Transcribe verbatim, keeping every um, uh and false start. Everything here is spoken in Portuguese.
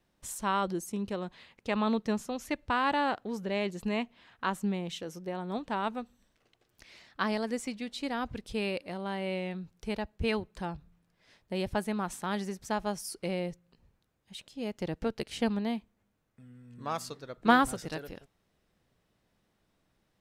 passado, assim, que, ela, que a manutenção separa os dreads, né? As mechas. O dela não tava. Aí ela decidiu tirar, porque ela é terapeuta. Daí ia fazer massagem, às vezes precisava... É, acho que é terapeuta que chama, né? Massoterapeuta. Massoterapeuta.